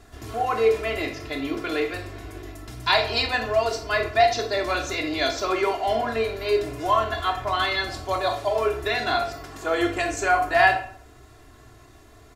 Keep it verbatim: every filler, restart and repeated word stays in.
forty minutes, can you believe it? I even roast my vegetables in here, so you only need one appliance for the whole dinner. So you can serve that